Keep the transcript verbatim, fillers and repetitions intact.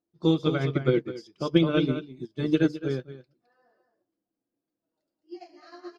course of antibiotics. Stopping early is dangerous for